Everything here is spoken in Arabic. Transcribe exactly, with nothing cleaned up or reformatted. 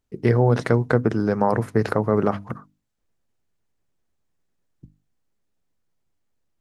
ايه هو الكوكب اللي معروف به الكوكب الأحمر؟